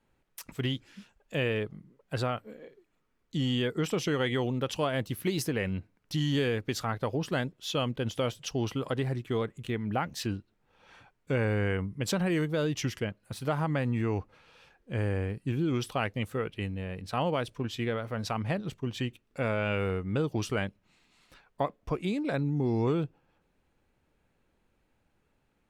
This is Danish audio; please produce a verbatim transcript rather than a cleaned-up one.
Fordi øh, altså, i Østersøregionen, der tror jeg, at de fleste lande, de øh, betragter Rusland som den største trussel, og det har de gjort igennem lang tid. Øh, men sådan har det jo ikke været i Tyskland. Altså der har man jo øh, i vid udstrækning ført en, en samarbejdspolitik, i hvert fald en samhandelspolitik øh, med Rusland. Og på en eller anden måde